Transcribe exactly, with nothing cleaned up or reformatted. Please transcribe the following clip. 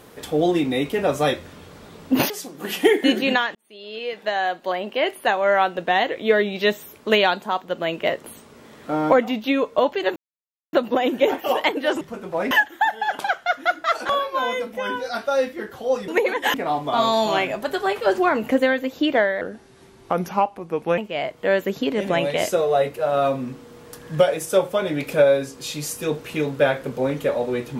totally naked. I was like, that's weird. Did you not see the blankets that were on the bed, or you just lay on top of the blankets? Uh, or did you open up the blankets and just put the blanket? Oh my the blanket. I thought if you're cold, you put the blanket on. Oh my god! But the blanket was warm because there was a heater on top of the blanket. There was a heated anyway, blanket. So like, um, but it's so funny because she still peeled back the blanket all the way to my